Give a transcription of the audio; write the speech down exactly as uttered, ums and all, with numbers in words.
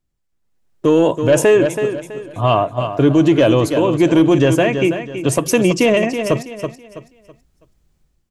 तो वैसे, हाँ त्रिभुज ही कह लो उसको, उसकी त्रिभुज जैसा है कि जो सबसे नीचे है सब